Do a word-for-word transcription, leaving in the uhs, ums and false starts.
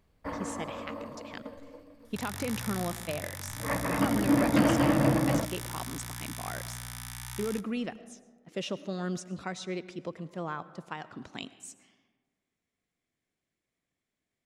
he said happened to him. He talked to Internal Affairs, the Department of Corrections staff to investigate problems behind bars. He wrote a grievance, official forms incarcerated people can fill out to file complaints.